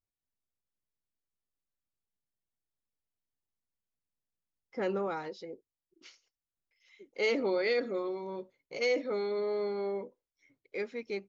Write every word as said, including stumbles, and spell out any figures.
Canoagem. Errou, errou, errou. Eu fiquei